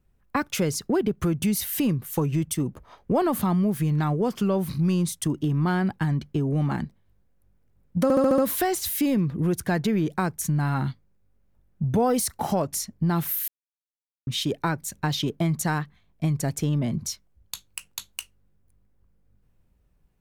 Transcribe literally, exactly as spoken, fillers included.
Actress wey dey produce film for YouTube. One of her movie na What Love Means to a Man and a Woman. The first film Ruth Kadiri act na Boys Court na film she act as she enter entertainment.